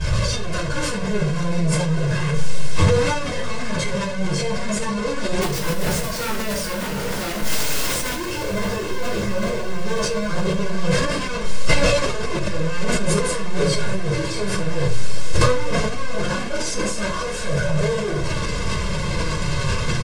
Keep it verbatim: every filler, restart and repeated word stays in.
chỉ có các phần thưởng mà mình giành được lại. Đến nay đã có hàng chục ngàn người chơi tham gia mỗi kỳ hội trắng đã sao cho ra số hạnh phúc lớn. Sáu mươi hiệu đã gợi ý các vị khán giả người chơi trên mọi địa điểm này khác nhau. Các em có thể thoải mái và dễ dàng lựa chọn người thích chơi phù hợp. Có một đánh năng của hai bất sự sao không phải là đầy đủ.